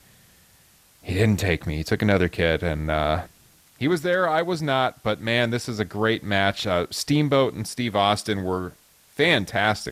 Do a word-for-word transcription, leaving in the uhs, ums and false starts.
He didn't take me. He took another kid, and uh, he was there. I was not. But, man, this is a great match. Uh, Steamboat and Steve Austin were fantastic.